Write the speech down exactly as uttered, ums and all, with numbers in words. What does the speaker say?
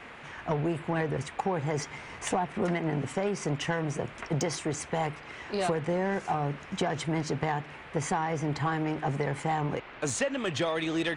A week where the court has slapped women in the face in terms of disrespect yeah. for their uh, judgment about the size and timing of their family. A Senate Majority Leader